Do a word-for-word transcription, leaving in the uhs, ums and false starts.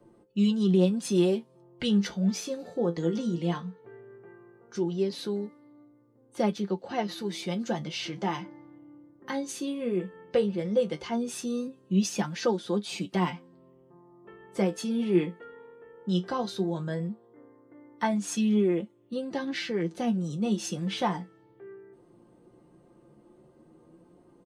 与你连结，并重新获得力量。主耶稣，在这个快速旋转的时代，安息日被人类的贪心与享受所取代。在今日，你告诉我们，安息日应当是在你内行善。